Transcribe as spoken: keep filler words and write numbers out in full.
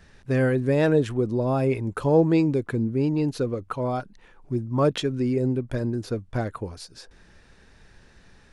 Their advantage would lie in combing the convenience of a cart with much of the independence of pack horses.